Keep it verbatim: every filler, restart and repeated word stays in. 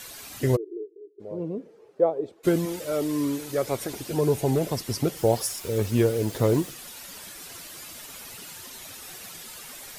Mhm. Ja, ich bin ähm, ja tatsächlich immer nur von montags bis mittwochs äh, hier in Köln.